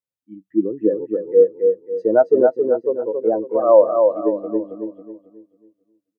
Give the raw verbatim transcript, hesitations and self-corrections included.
il più longevo, perché se è nato nel settantotto e ancora ora si vende